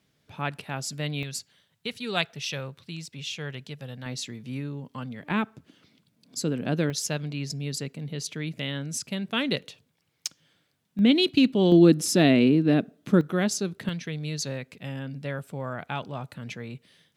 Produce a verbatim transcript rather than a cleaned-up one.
podcast venues. If you like the show, please be sure to give it a nice review on your app so that other seventies music and history fans can find it. Many people would say that progressive country music, and therefore outlaw country,